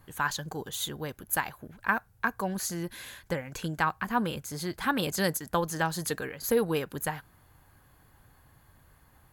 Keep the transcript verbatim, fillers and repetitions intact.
发生过的事，我也不在乎啊啊！公司的人听到啊，他们也只是他们也真的只都知道是这个人，所以我也不在乎。